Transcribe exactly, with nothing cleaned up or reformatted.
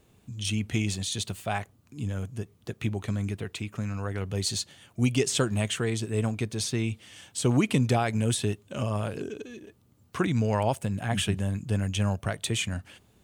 G Ps, and it's just a fact, you know, that, that people come in and get their teeth cleaned on a regular basis. We get certain x-rays that they don't get to see. So we can diagnose it uh, pretty more often, actually, than, than a general practitioner.